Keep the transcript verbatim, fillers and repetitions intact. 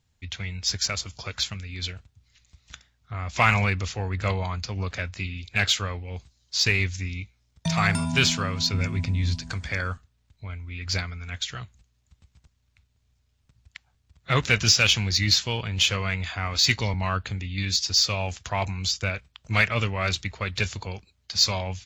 between successive clicks from the user. Uh, finally, before we go on to look at the next row, we'll save the time of this row so that we can use it to compare when we examine the next row. I hope that this session was useful in showing how S Q L M R can be used to solve problems that might otherwise be quite difficult to solve